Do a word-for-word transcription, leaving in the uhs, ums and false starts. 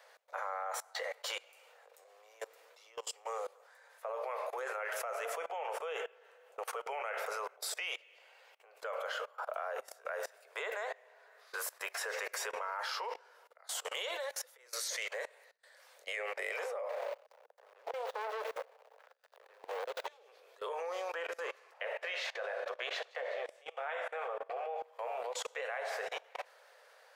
Ah, Jack. Meu Deus, mano. Fala alguma coisa na hora de fazer. Foi bom, não foi? Não foi bom na hora de fazer os fios? Então, cachorro, aí, aí você tem que ver, né? Você tem que, você tem que ser macho, assumir, né? Que você fez os fios, né? E um deles, ó. Deu ruim um deles aí. É triste, galera. Tô bem chateadinho assim, mas, né, mano? Vamos, vamos, vamos superar isso aí.